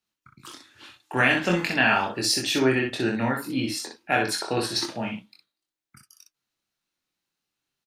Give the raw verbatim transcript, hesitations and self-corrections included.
Grantham Canal is situated to the north-east at its closest point.